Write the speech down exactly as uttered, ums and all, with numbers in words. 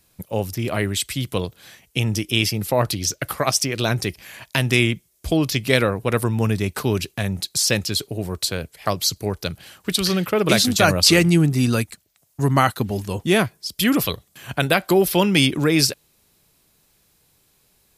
of the Irish people in the eighteen forties across the Atlantic, and they pulled together whatever money they could and sent it over to help support them, which was an incredible act of generosity. Isn't that genuinely like remarkable though? Yeah, it's beautiful. And that GoFundMe raised